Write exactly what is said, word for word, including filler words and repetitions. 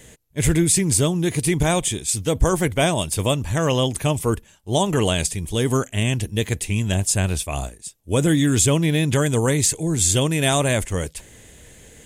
Introducing Zone Nicotine Pouches, the perfect balance of unparalleled comfort, longer-lasting flavor, and nicotine that satisfies. Whether you're zoning in during the race or zoning out after it,